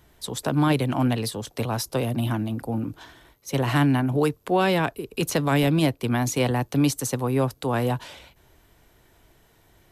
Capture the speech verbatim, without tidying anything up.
maiden onnellisuustilastojen ihan niin kuin siellä hännän huippua ja itse vaan jäin miettimään siellä, että mistä se voi johtua ja